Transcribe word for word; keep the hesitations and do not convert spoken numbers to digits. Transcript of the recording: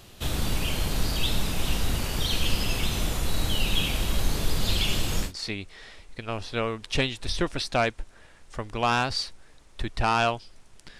See, you can also change the surface type from glass to tile.